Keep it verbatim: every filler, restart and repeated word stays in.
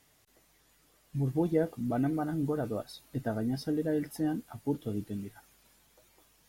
Burbuilak banan-banan gora doaz, eta gainazalera heltzean apurtu egiten dira.